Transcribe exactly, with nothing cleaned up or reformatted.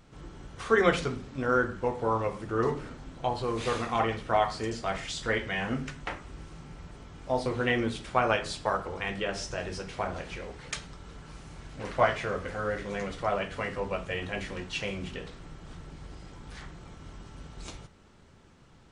pretty much the nerd bookworm of the group. Also sort of an audience proxy slash straight man. Also, her name is Twilight Sparkle, and yes, that is a Twilight joke. We're quite sure of it. Her original name was Twilight Twinkle, but they intentionally changed it.